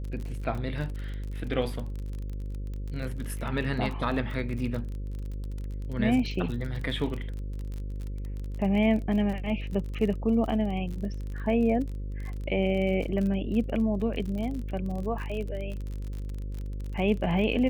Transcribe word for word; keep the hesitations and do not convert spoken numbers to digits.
بتستعملها في دراسة، ناس بتستعملها ان هي صح. تتعلم حاجة جديدة، وناس ماشي. بتتعلمها كشغل. تمام، انا معاك في ده في ده كله، انا معاك. بس تخيل آه لما يبقى الموضوع ادمان، فالموضوع هيبقى ايه؟ هيبقى هيقلب